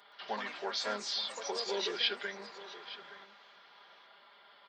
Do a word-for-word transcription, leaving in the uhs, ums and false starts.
twenty-four cents plus a little bit of shipping.